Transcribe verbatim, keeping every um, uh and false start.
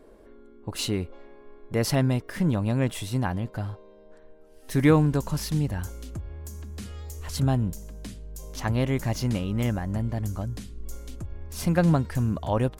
혹시 내 삶에 큰 영향을 주진 않을까 두려움도 컸습니다. 하지만 장애를 가진 애인을 만난다는 건 생각만큼 어렵지